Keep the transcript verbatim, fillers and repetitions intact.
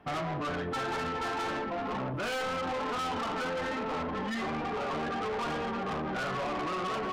I'm ready. There will come a day you will away as our little